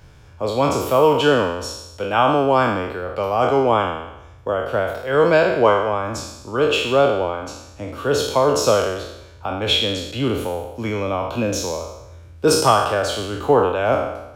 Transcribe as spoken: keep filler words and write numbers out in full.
I was once a fellow journalist, but now I'm a winemaker at Belago Winery, where I craft aromatic white wines, rich red wines, and crisp hard ciders on Michigan's beautiful Leelanau Peninsula. This podcast was recorded at